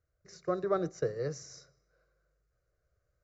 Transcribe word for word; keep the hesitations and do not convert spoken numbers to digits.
twenty-one it says,